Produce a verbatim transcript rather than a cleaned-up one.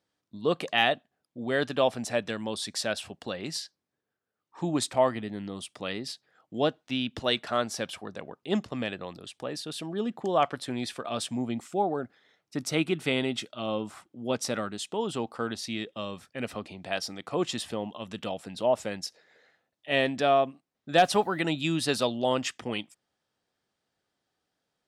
look at where the Dolphins had their most successful plays, who was targeted in those plays, what the play concepts were that were implemented on those plays. So some really cool opportunities for us moving forward to take advantage of what's at our disposal, courtesy of N F L Game Pass and the coaches film of the Dolphins offense. And um, that's what we're going to use as a launch point